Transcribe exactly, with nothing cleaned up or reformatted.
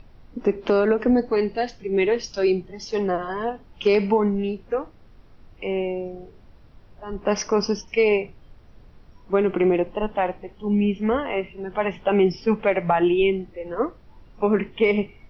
De todo lo que me cuentas, primero estoy impresionada, qué bonito, eh, tantas cosas que, bueno, primero tratarte tú misma, eso me parece también súper valiente, ¿no? Porque